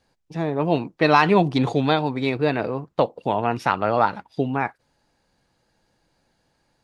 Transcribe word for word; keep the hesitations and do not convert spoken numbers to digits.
ใช่แล้วผมเป็นร้านที่ผมกินคุ้มมากผมไปกินกับเพื่อนอะเออตกหัวประมาณสามร้อยกว่าบาทอะคุ้มมาก